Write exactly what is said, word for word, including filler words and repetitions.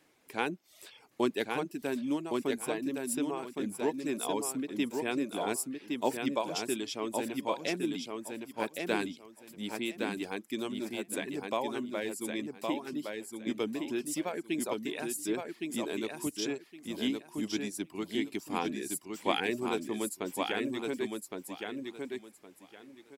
kann. Und er konnte dann nur noch von seinem Zimmer in Brooklyn aus mit dem Fernglas auf die Baustelle schauen. Seine Frau Emily hat dann die Feder in die Hand genommen und hat seine Bauanweisungen täglich übermittelt. Sie war übrigens auch die erste, die in einer Kutsche je über diese Brücke gefahren ist. Vor hundertfünfundzwanzig Jahren.